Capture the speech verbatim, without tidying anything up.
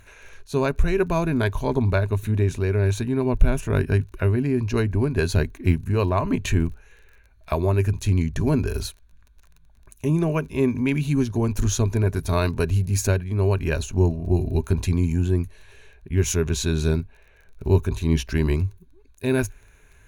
So I prayed about it, and I called him back a few days later, and I said, you know what, Pastor, I, I, I really enjoy doing this. Like, if you allow me to, I want to continue doing this. And you know what? And maybe he was going through something at the time, but he decided, you know what? Yes, we'll we'll, we'll continue using your services, and we'll continue streaming. And as